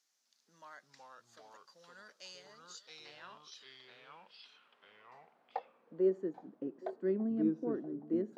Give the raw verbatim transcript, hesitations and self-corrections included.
Mark, mark from mark the corner from the edge, corner out, out, out. This is extremely important. This